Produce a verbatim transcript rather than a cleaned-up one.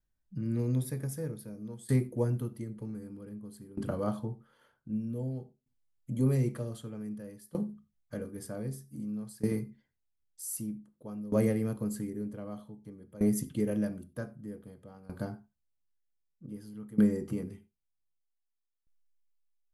No, no sé qué hacer, o sea, no sé cuánto tiempo me demora en conseguir un trabajo. No, yo me he dedicado solamente a esto, a lo que sabes, y no sé si cuando vaya a Lima conseguiré un trabajo que me pague siquiera la mitad de lo que me pagan acá. Y eso es lo que me detiene.